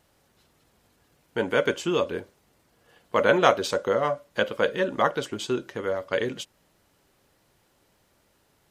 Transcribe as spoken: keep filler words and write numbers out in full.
Men hvad betyder det? Hvordan lader det sig gøre, at reel magtesløshed kan være reelt?